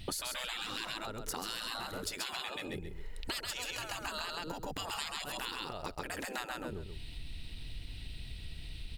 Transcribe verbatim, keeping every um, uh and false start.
రుచిగా ఉండింది. నా జీవితం గొప్ప అక్కడే తిన్నాను.